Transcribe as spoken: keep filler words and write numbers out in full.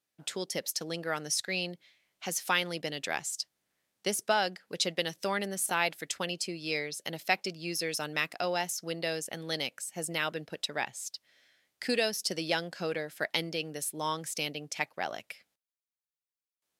tooltips to linger on the screen, has finally been addressed. This bug, which had been a thorn in the side for twenty-two years and affected users on Mac O S, Windows, and Linux, has now been put to rest. Kudos to the young coder for ending this long-standing tech relic.